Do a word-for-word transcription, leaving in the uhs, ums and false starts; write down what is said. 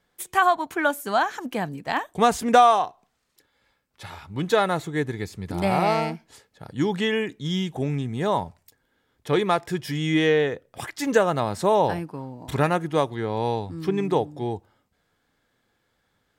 스타허브 플러스와 함께합니다. 고맙습니다. 자, 문자 하나 소개해드리겠습니다. 네. 자, 육일이공님이요. 저희 마트 주위에 확진자가 나와서 아이고. 불안하기도 하고요. 음. 손님도 없고